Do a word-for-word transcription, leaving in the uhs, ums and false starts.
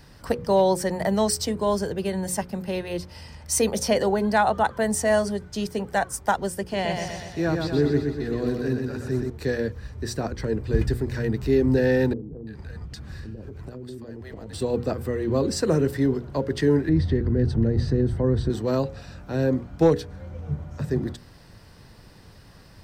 quick goals, and, and those two goals at the beginning of the second period seemed to take the wind out of Blackburn Sales. Do you think that's that was the case? Yeah, absolutely. You know, and, and I think uh, they started trying to play a different kind of game then, and, and, and that was fine. We absorbed that very well. They still had a few opportunities. Jacob made some nice saves for us as well, um, but I think we